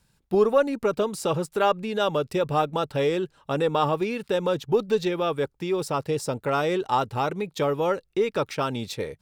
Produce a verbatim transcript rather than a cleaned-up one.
પૂર્વની પ્રથમ સહસ્ત્રાબ્દિના મધ્યભાગમાં થયેલ અને મહાવીર તેમજ બુદ્ધ જેવા વ્યક્તિઓ સાથે સંકળાયેલ આ ધાર્મિક ચળવળ એ કક્ષાની છે.